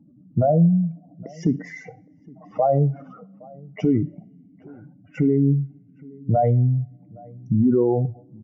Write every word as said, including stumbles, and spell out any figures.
nine, six, five, three, three, nine, zero,